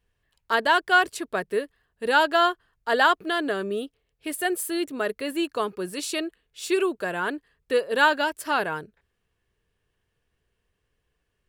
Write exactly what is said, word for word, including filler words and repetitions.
اداکار چھِ پتہٕ راگا الاپنا نٲمی حصن سۭتۍ مرکزی کمپوزیشن شروٗع کران تہٕ راگا ژھاران۔